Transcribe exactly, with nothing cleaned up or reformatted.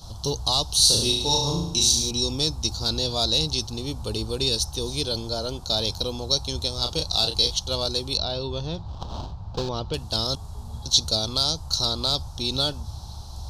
तो आप सभी को हम इस वीडियो में दिखाने वाले हैं जितनी भी बड़ी बड़ी हस्ती होगी, रंगारंग कार्यक्रम होगा, क्योंकि वहाँ पे आर्केस्ट्रा वाले भी आए हुए हैं। तो वहाँ पे डांस, गाना, खाना पीना